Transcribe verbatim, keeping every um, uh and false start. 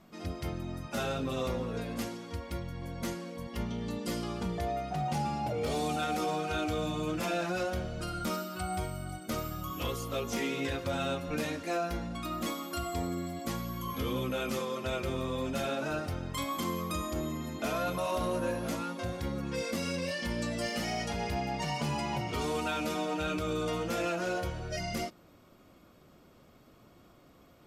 Amore, luna, luna, luna, nostalgia fabbrica. Luna, luna, luna, amore. Luna, luna, luna.